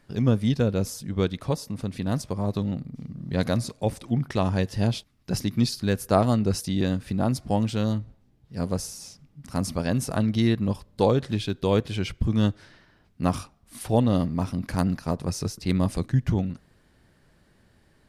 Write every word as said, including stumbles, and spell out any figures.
immer wieder, dass über die Kosten von Finanzberatung ja ganz oft Unklarheit herrscht. Das liegt nicht zuletzt daran, dass die Finanzbranche, ja, was Transparenz angeht, noch deutliche, deutliche Sprünge nach vorne machen kann, gerade was das Thema Vergütung